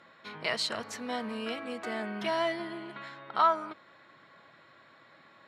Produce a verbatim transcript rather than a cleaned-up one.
Yaşat beni yeniden, gel al.